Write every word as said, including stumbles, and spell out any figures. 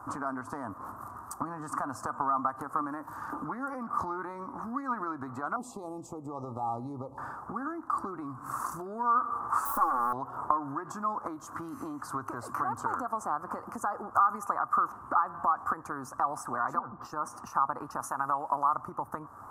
want you to understand. I'm going to just kind of step around back here for a minute. We're including really, really big deal. I know Shannon showed you all the value, but we're including four full original H P inks with this can, printer. Can I play devil's advocate? Because I obviously I perf- I've bought printers elsewhere. I don't just shop at H S N. I know a lot of people think